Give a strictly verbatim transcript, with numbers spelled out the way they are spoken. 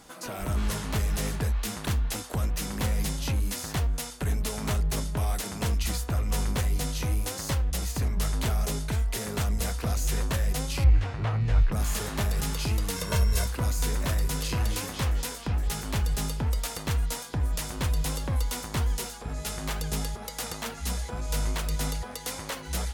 Saranno benedetti tutti quanti i miei cheese. Prendo un'altra bag, non ci stanno nei jeans. Mi sembra chiaro che la mia classe è G. La mia classe è G. La mia classe è G.